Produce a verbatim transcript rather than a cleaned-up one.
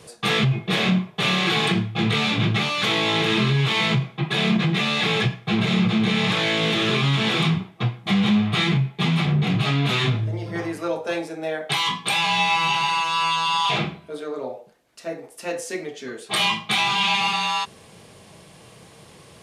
Then you hear these little things in there. Those are little Ted, Ted signatures.